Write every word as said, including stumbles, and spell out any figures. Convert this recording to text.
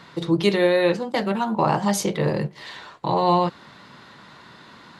독일을 선택을 한 거야, 사실은. 어,